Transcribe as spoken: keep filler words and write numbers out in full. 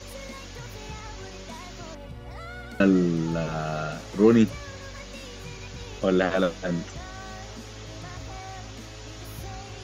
روني ولا هالاند؟